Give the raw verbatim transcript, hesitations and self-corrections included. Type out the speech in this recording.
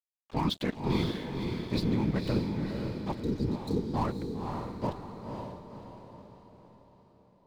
Plastic is new metal of art of